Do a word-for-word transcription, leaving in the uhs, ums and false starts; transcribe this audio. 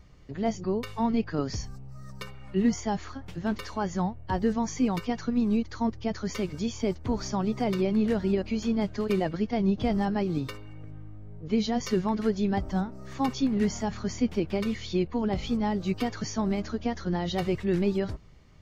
Glasgow, en Écosse. Le Safre, vingt-trois ans, a devancé en quatre minutes trente-quatre secondes dix-sept pour cent l'Italienne Hilaria Cusinato et la Britannique Anna Miley. Déjà ce vendredi matin, Fantine Le Safre s'était qualifiée pour la finale du quatre cents mètres quatre nages avec le meilleur